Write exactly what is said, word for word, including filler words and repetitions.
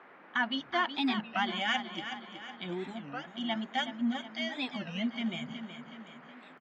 Habita en el paleártico, Europa y la mitad norte de Oriente Medio.